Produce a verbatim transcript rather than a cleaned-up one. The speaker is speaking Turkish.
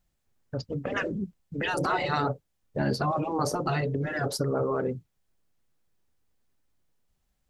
Aslında böyle biraz daha ya yani zaman olmasa daha iyi böyle yapsalar var ya.